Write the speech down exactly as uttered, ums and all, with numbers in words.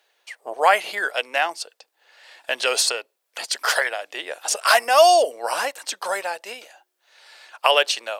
Right here, announce it. And Joe said, that's a great idea. I said, I know, right? That's a great idea. I'll let you know.